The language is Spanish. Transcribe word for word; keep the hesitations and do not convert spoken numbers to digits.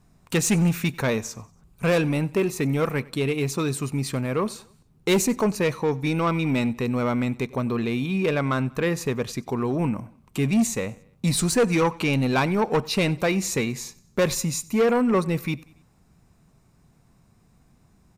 ¿Qué significa eso? ¿Realmente el Señor requiere eso de sus misioneros? Ese consejo vino a mi mente nuevamente cuando leí el Amán trece, versículo uno, que dice: y sucedió que en el año ochenta y seis persistieron los nefit